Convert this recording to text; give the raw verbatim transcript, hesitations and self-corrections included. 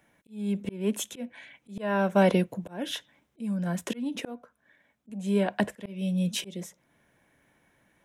И приветики, я Варя Кубаш, и у нас тройничок, где откровение через